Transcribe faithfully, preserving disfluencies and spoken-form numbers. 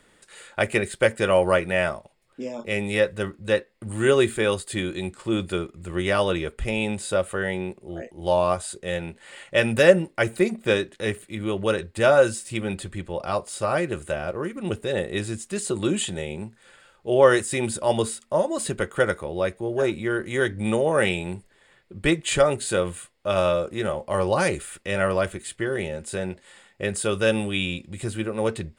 I can expect it all right now. Yeah. And yet the, that really fails to include the, the reality of pain, suffering, right. loss. And and then I think that if you will, what it does even to people outside of that, or even within it, is it's disillusioning, or it seems almost almost hypocritical. Like, well, wait, you're you're ignoring big chunks of uh, you know, our life and our life experience. And and so then we, because we don't know what to